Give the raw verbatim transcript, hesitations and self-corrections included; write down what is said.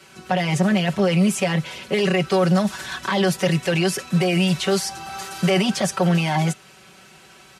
para de esa manera poder iniciar el retorno a los territorios de dichos, de dichas comunidades.